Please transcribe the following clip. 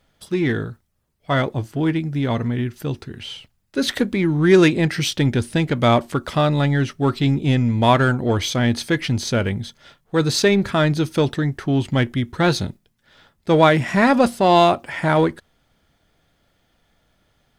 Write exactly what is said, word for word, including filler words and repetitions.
clear while avoiding the automated filters. This could be really interesting to think about for conlangers working in modern or science fiction settings, where the same kinds of filtering tools might be present. Though I have a thought how it